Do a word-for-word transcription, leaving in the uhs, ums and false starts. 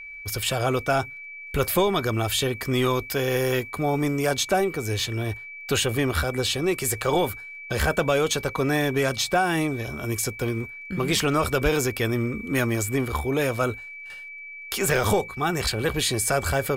בסוף אפשר על אותה פלטפורמה גם לאפשר קניות אה, כמו מין יד שתיים כזה, של תושבים אחד לשני, כי זה קרוב. אחת הבעיות שאתה קונה ביד שתיים, ואני קצת מרגיש לא נוח לדבר על זה, כי אני מהמייסדים וכולי, אבל כי זה רחוק. מה אני עכשיו הולך בשביל סעד חיפה